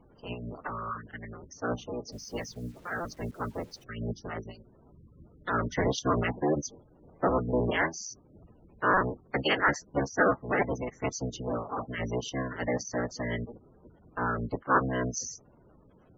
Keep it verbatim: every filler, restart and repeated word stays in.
in, uh, I don't know, associates or C S in biological and complex train utilizing um, traditional methods? Probably yes. Um, again, ask yourself, where does it fit into your organization? Are there certain um, departments